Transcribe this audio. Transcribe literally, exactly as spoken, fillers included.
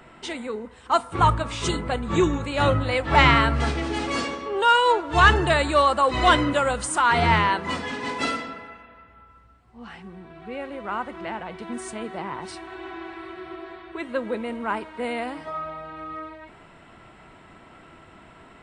You, a flock of sheep and you the only ram. No wonder you're the wonder of Siam. Oh, I'm really rather glad I didn't say that. With the women right there.